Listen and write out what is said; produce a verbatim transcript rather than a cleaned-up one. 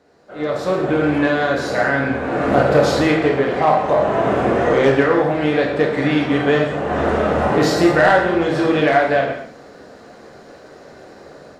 يصد الناس عن التصديق بالحق ويدعوهم إلى التكذيب به استبعاد نزول العذاب.